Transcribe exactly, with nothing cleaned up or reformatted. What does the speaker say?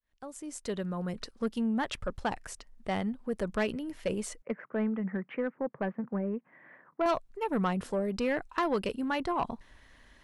Elsie stood a moment, looking much perplexed, then, with a brightening face, exclaimed in her cheerful, pleasant way, "Well, never mind, Flora dear, I will get you my doll."